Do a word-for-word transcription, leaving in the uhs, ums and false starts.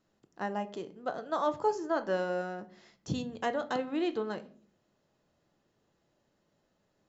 I like it, but not of course it's not the teen I don't I really don't like